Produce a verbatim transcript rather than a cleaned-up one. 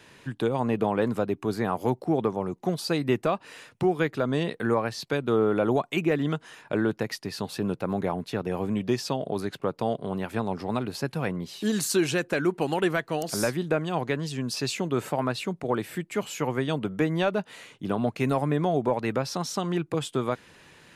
L'agriculteur né dans l'Aisne va déposer un recours devant le Conseil d'État pour réclamer le respect de la loi Egalim. Le texte est censé notamment garantir des revenus décents aux exploitants. On y revient dans le journal de sept heures trente. Il se jette à l'eau pendant les vacances. La ville d'Amiens organise une session de formation pour les futurs surveillants de baignade. Il en manque énormément au bord des bassins, cinq mille postes vacants.